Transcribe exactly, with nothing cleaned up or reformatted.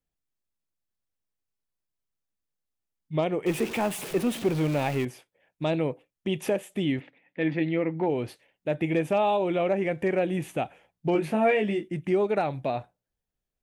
Mano, ese cast, esos personajes, mano, Pizza Steve, el señor Goss, la tigresa voladora gigante realista, Bolsa Belly y Tío Grampa.